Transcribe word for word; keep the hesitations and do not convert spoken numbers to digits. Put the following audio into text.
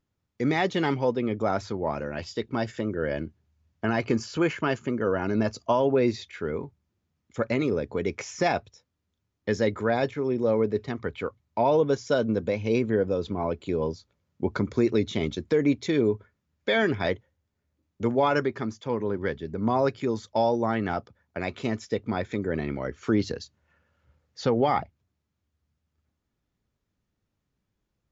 Imagine I'm holding a glass of water and I stick my finger in and I can swish my finger around, and that's always true for any liquid, except as I gradually lower the temperature, all of a sudden the behavior of those molecules will completely change. At thirty-two Fahrenheit, the water becomes totally rigid. The molecules all line up and I can't stick my finger in anymore. It freezes. So why?